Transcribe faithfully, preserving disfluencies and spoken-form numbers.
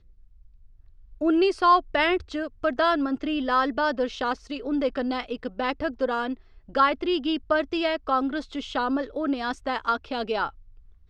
उन्नी सौ पैंठ च, प्रधान मंत्री लाल बहादुर शास्त्री हुंदे कन्नै इक बैठक दुरान गायत्री गी परतियै कांग्रेस च शामल होने आस्तै आखेआ गेआ।